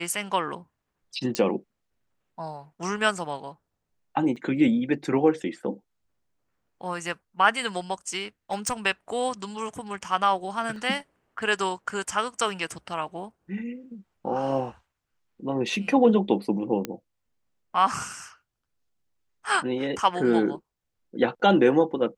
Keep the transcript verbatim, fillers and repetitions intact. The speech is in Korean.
제일 센 걸로. 진짜로? 어, 울면서 먹어. 아니, 그게 입에 들어갈 수 있어? 어, 이제 많이는 못 먹지. 엄청 맵고 눈물 콧물 다 나오고 하는데 그래도 그 자극적인 게 좋더라고. 아, 아, 나는 음. 시켜본 적도 없어, 무서워서. 아, 아니, 얘, 다 못 그, 먹어. 약간 매운맛보다